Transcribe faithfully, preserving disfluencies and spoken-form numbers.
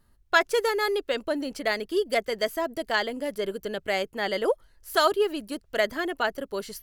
పచ్చదనాన్ని పెంపొందించడానికి గత దశాబ్ద కాలంగా జరుగుతున్న ప్రయత్నాలలో సౌర విద్యుత్ ప్రధాన పాత్ర పోషిస్తోంది.